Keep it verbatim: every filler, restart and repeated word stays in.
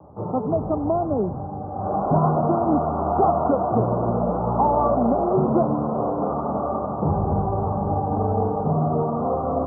Let's make some money. Captain Justice. Amazing.